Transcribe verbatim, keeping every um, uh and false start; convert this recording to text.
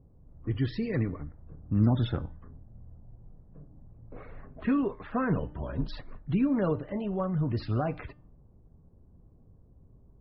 Did you see anyone? Not a soul. Two final points. Do you know of anyone who disliked